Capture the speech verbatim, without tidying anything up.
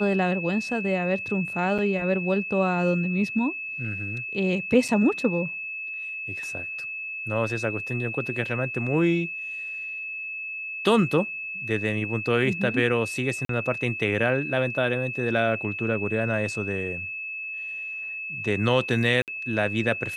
de la vergüenza de haber triunfado y haber vuelto a donde mismo, Ujú. eh, pesa mucho, po. Exacto. No, si esa cuestión yo encuentro que es realmente muy tonto desde mi punto de vista, Ujú. pero sigue siendo una parte integral, lamentablemente, de la cultura coreana, eso de, de no tener la vida perfecta